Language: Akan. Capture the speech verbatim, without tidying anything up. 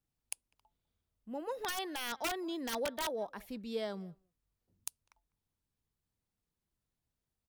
Mo mu hwan na onni na woda wɔ afe biara mu?